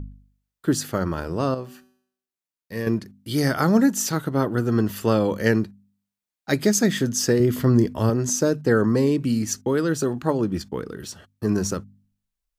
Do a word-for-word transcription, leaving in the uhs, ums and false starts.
Crucify My Love. And yeah, I wanted to talk about rhythm and flow, and I guess I should say from the onset, there may be spoilers. There will probably be spoilers in this up